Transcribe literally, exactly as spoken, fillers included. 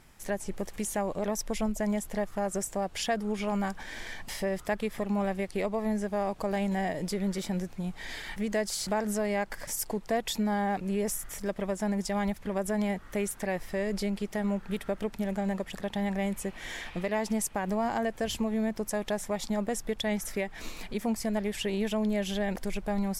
administracji podpisał rozporządzenie, strefa została przedłużona w, w takiej formule, w jakiej obowiązywało kolejne dziewięćdziesiąt dni. Widać bardzo, jak skuteczne jest dla prowadzonych działań wprowadzenie tej strefy. Dzięki temu liczba prób nielegalnego przekraczania granicy wyraźnie spadła, ale też mówimy tu cały czas właśnie o bezpieczeństwie i funkcjonariuszy, i żołnierzy, którzy pełnią